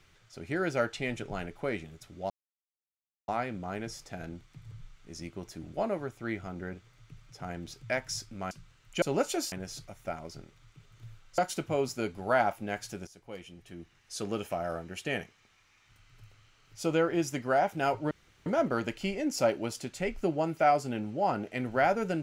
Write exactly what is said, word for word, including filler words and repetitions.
So here is our tangent line equation. It's y minus ten is equal to one over three hundred times x minus... So let's just minus one thousand. Let's juxtapose the graph next to this equation to solidify our understanding. So there is the graph. Now remember, the key insight was to take the one thousand one and rather than